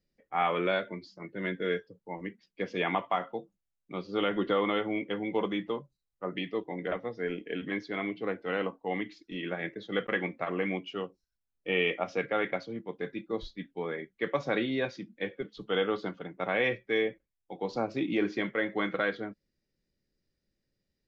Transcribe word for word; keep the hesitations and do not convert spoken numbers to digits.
habla constantemente de estos cómics, que se llama Paco. No sé si lo has escuchado una vez, un- es un gordito, calvito, con gafas. Él, él menciona mucho la historia de los cómics y la gente suele preguntarle mucho eh, acerca de casos hipotéticos, tipo de qué pasaría si este superhéroe se enfrentara a este, o cosas así, y él siempre encuentra eso